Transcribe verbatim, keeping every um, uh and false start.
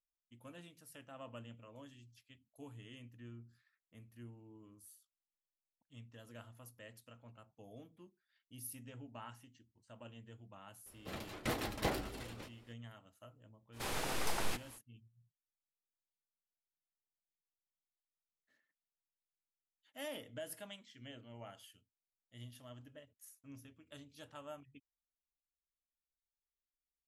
E quando a gente acertava a balinha para longe, a gente tinha que correr entre, o- entre os entre as garrafas P E Ts para contar ponto. E se derrubasse, tipo, se a balinha derrubasse, a gente ganhava, sabe? É uma coisa meio assim. É, basicamente mesmo, eu acho. A gente chamava de bets. Eu não sei porque a gente já tava.